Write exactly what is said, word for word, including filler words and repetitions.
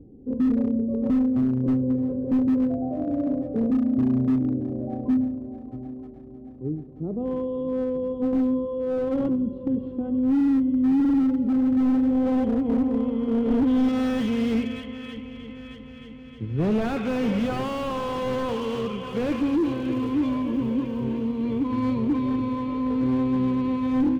ای زبان چه شنیدی ز لب یار بگو